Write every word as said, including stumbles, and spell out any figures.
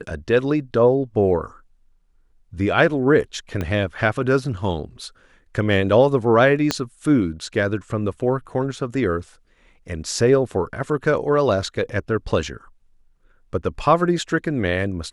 a deadly dull bore. The idle rich can have half a dozen homes, command all the varieties of foods gathered from the four corners of the earth, and sail for Africa or Alaska at their pleasure. But the poverty-stricken man must